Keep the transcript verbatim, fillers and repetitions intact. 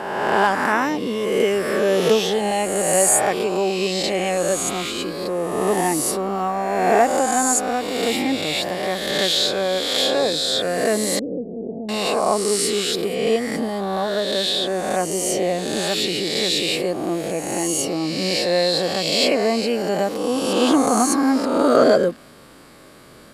drużynę bez takiego uwieńczenia obecności tu w Gdańsku. No, to dla nas była świętość, tak jak też krzyż. Ten obóz już tu piękny, nowe też tradycje. Zawsze się cieszy świetną frekwencją. Myślę, że tak dzisiaj będzie i w dodatku dużą pomocą nam to pogoda.